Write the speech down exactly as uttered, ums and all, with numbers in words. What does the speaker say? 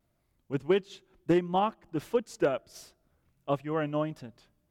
with which they mock the footsteps of your anointed.